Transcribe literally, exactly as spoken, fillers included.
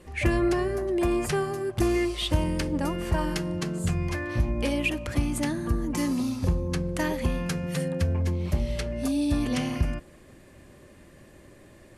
Je me mis au guichet d'en face et je pris un demi-tarif. Il est